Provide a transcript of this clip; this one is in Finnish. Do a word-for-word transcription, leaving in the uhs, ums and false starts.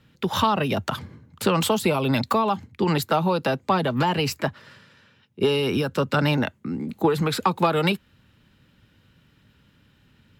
harjata. Se on sosiaalinen kala, tunnistaa hoitajat paidan väristä. Ja, ja tota niin, kun esimerkiksi akvaarion